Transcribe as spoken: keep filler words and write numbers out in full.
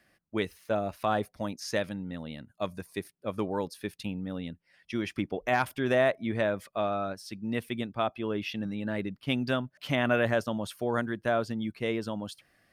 with uh, five point seven million of the fifth, of the world's fifteen million Jewish people. After that, you have a significant population in the United Kingdom. Canada has almost four hundred thousand. U K is almost